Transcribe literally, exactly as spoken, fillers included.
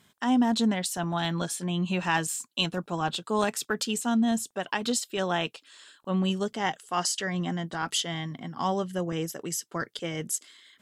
I imagine there's someone listening who has anthropological expertise on this, but I just feel like when we look at fostering and adoption and all of the ways that we support kids,